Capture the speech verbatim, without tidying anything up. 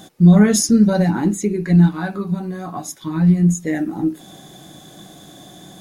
Morrison war der einzige Generalgouverneur Australiens, der im Amt war.